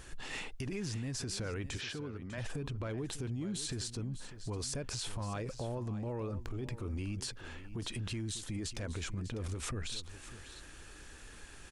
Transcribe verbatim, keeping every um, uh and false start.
It is necessary to show the method by which the new system will satisfy all the moral and political needs which induced the establishment of the first.